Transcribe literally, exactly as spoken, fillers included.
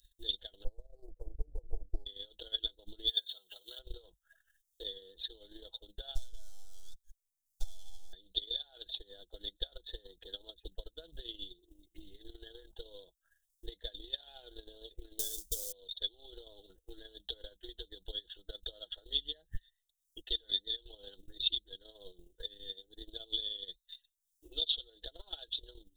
del carnaval conjunto, porque otra vez la comunidad de San Fernando eh, se volvió a juntar, a, a integrarse, a conectarse, que es lo más importante, y, y en un evento de calidad, un, un evento seguro, un, un evento gratuito que puede disfrutar toda la familia, y que es lo que queremos desde el principio, ¿no? Eh, brindarle no solo el carnaval, sino